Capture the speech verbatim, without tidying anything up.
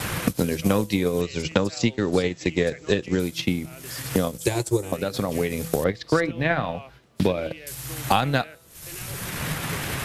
And there's no deals. There's no secret way to get it really cheap. You know, that's what I'm, that's what I'm waiting for. It's great now, but I'm not.